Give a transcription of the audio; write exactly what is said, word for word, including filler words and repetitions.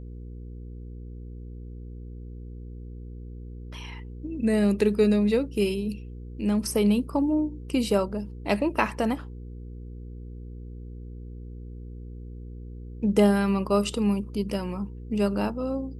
Não, truco eu não joguei. Não sei nem como que joga. É com carta, né? Dama, gosto muito de dama. Jogava